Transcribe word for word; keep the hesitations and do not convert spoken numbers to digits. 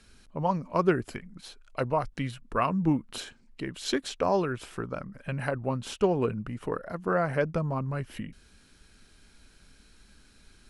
Among other things, I bought these brown boots, gave six dollars for them, and had one stolen before ever I had them on my feet.